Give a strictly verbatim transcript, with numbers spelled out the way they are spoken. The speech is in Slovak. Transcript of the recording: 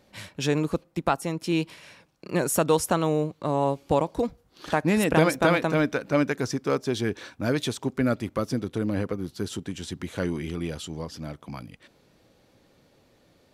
Že jednoducho tí pacienti sa dostanú uh, po roku? Tak, nie, nie, tam, tam, tam, tam, je, tam je taká situácia, že najväčšia skupina tých pacientov, ktorí majú hepatitídu C, sú tí, čo si pichajú ihly a sú vlastne narkomani.